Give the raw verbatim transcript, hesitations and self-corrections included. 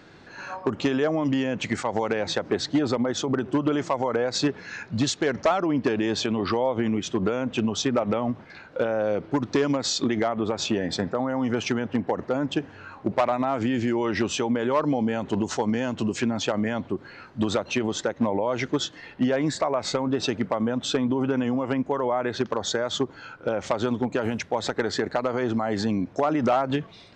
Porque ele é um ambiente que favorece a pesquisa, mas, sobretudo, ele favorece despertar o interesse no jovem, no estudante, no cidadão, eh, por temas ligados à ciência. Então, é um investimento importante. O Paraná vive hoje o seu melhor momento do fomento, do financiamento dos ativos tecnológicos, e a instalação desse equipamento, sem dúvida nenhuma, vem coroar esse processo, eh, fazendo com que a gente possa crescer cada vez mais em qualidade,